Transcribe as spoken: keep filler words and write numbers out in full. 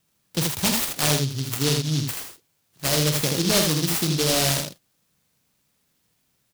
das passt eigentlich sehr gut, weil das ja immer so ein bisschen der